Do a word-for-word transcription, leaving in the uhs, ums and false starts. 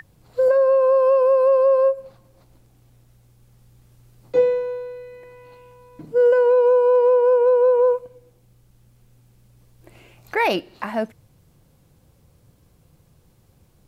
Great. I hope